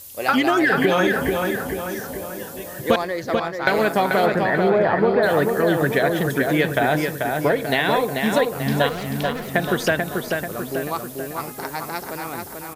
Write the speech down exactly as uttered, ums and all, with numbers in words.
Wala you know you're good. But, but I want to talk about him anyway. I'm looking at like early projections for D F S. Right now, he's like ten percent.